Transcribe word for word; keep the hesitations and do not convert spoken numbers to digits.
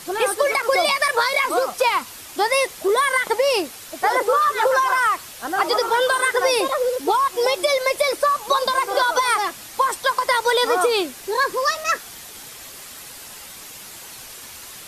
স্কুলটা খুললে এবার ভাইরাস ঢুকছে যদি খোলা রাখবি তাহলে সব খোলা রাখ আর যদি বন্ধ রাখবি ভোট মিছিল মিছিল সব বন্ধ রাখতে হবে স্পষ্ট কথা বলে দিছি তোরা সবাই না